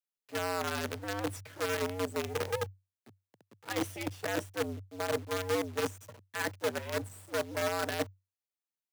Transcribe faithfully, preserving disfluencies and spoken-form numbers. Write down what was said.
God, that's crazy. Icy chest of my brain just activates. Hypnotic.